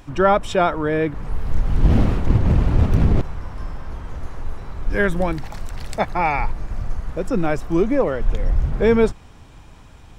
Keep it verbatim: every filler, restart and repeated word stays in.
Drop shot rig. There's one. Haha. That's a nice bluegill right there. Hey, mister.